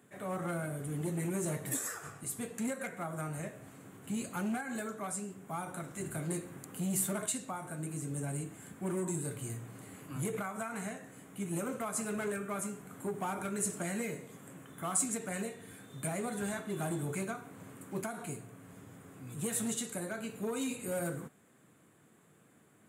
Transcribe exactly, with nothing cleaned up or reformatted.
और जो Indian railways act है इस पर क्लियर कट प्रावधान है कि अनमैन्ड लेवल क्रॉसिंग पार करते करने की सुरक्षित पार करने की जिम्मेदारी वो रोड यूज़र की है। ये प्रावधान है कि level crossing unmanned level crossing को पार करने से पहले क्रॉसिंग से पहले ड्राइवर जो है अपनी गाड़ी रोकेगा, उतर के ये सुनिश्चित करेगा कि कोई